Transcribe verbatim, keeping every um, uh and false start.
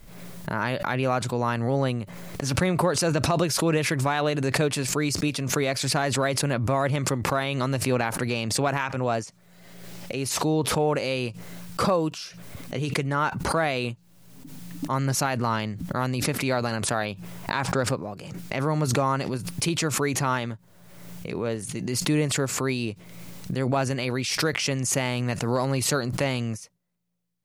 Uh, ideological line ruling. The Supreme Court says the public school district violated the coach's free speech and free exercise rights when it barred him from praying on the field after games. So what happened was a school told a coach that he could not pray on the sideline, or on the fifty-yard line, I'm sorry, after a football game. Everyone was gone. It was teacher-free time. It was the, the students were free. There wasn't a restriction saying that there were only certain things